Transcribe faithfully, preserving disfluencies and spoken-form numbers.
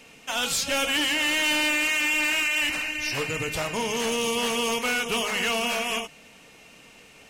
اسکری شده به تموم دنیا